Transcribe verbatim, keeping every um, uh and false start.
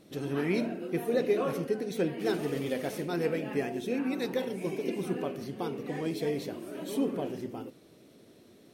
Yo sobrevivir, que fue la, que, la asistente que hizo el plan de venir acá hace más de veinte años. Y hoy viene acá en contacto con sus participantes, como dice ella, sus participantes.